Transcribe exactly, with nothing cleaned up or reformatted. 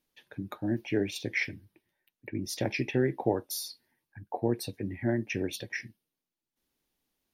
concurrent jurisdiction between statutory courts and courts of inherent jurisdiction.